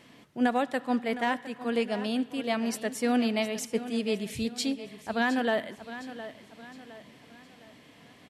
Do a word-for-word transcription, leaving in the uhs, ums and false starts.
Una volta completati i collegamenti, le amministrazioni nei rispettivi edifici avranno la